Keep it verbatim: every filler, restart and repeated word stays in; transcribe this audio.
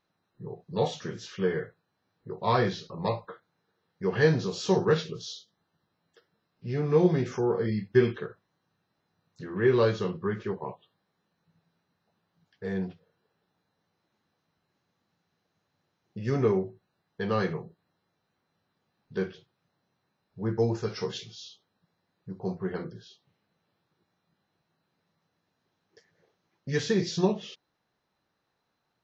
Your nostrils flare, your eyes amok, your hands are so restless. You know me for a bilker. You realize I'll break your heart. And you know, and I know, that we both are choiceless. You comprehend this. You see, it's not